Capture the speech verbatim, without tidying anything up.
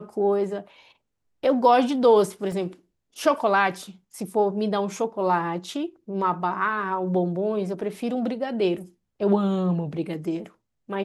coisa. Eu gosto de doce, por exemplo, chocolate. Se for me dar um chocolate, uma barra, um bombons, eu prefiro um brigadeiro. Eu amo brigadeiro. Mas